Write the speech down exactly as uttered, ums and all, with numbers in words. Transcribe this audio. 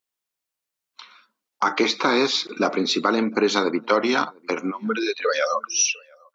Aquesta és la principal empresa de Vitòria per nombre de treballadors.